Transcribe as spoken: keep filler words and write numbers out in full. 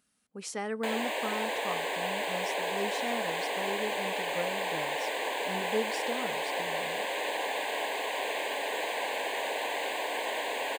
We sat around the fire talking as the blue shadows faded into gray dusk and the big stars came out.